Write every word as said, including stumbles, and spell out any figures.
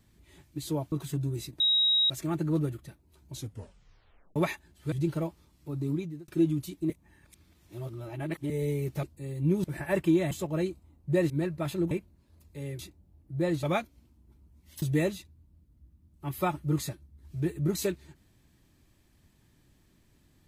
mise waa qod ku soo duubaysid bas maanta gabadh baa joogta masiibo wax suudin karo oo dawladda dadka kala joogti in news waxa arkaya soo qoray Belgium meel baasha lagu ee Belgium baad Belgium en phare Bruxelles Bruxelles